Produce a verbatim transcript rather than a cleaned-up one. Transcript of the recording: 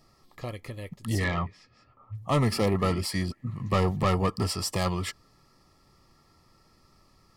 kind of connected yeah. series. I'm excited by the season, by by what this established.